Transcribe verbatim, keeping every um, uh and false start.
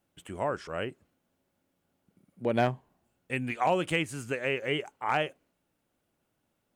It's too harsh, right? What now? In the, all the cases, the A, A, I,